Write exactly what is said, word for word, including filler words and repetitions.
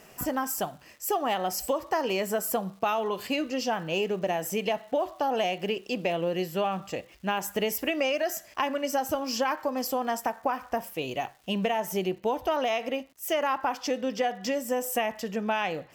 vacinação. São elas Fortaleza, São Paulo, Rio de Janeiro, Brasília, Porto Alegre e Belo Horizonte. Nas três primeiras, a imunização já começou nesta quarta-feira. Em Brasília e Porto Alegre, será a partir do dia dezessete de maio.